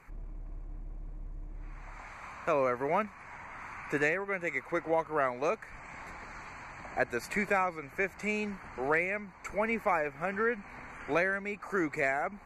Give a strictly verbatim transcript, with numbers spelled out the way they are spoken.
Hello everyone. Today we're going to take a quick walk around look at this two thousand fifteen Ram twenty-five hundred Laramie Crew Cab.